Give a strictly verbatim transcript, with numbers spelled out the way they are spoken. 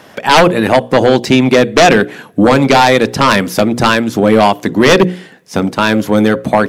out and help the whole team get better, one guy at a time, sometimes way off the grid, sometimes when they're parked